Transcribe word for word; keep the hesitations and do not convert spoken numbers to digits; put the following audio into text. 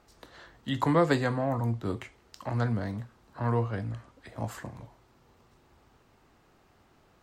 Il combat vaillamment en Languedoc, en Allemagne, en Lorraine et en Flandre.